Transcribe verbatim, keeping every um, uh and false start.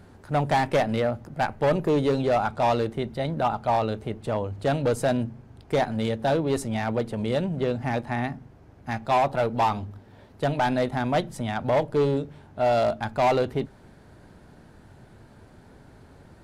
ขนมกาแกะเนี่ยประปนคือยังยออากรหรือทิศเจนดออากรหรือทิศโจลจังเบอร์เซนแกะเนี่ยเต๋อวิสัญญาวิจมีนยังหาท้าอากรตระบังจังบานในทางไม่สัญญาโบคืออากรหรือทิศ